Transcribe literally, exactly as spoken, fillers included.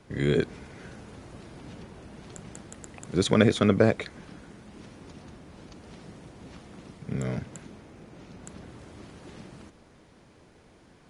Good. Is this one that hits on the back? No.